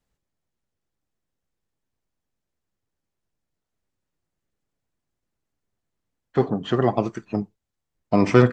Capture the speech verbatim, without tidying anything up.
شكرا شكرا لحضرتك. انا مش فاكر